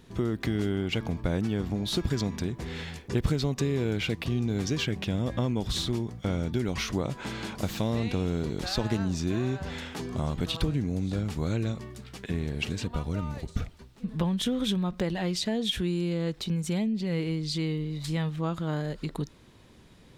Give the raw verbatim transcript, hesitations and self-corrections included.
que j'accompagne vont se présenter et présenter euh, chacune et chacun un morceau euh, de leur choix afin de s'organiser un petit tour du monde. Voilà, et je laisse la parole à mon groupe. Bonjour, je m'appelle Aïcha, je suis tunisienne et je viens voir euh, écouter